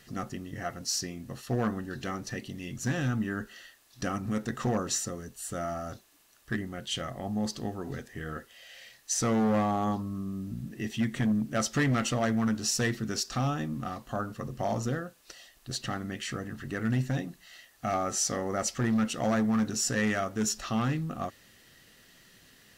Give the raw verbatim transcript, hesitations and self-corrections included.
nothing you haven't seen before. And when you're done taking the exam, you're done with the course. So it's uh, pretty much uh, almost over with here. So um, if you can, that's pretty much all I wanted to say for this time. Uh, pardon for the pause there. Just trying to make sure I didn't forget anything. Uh, so that's pretty much all I wanted to say uh, this time. Uh,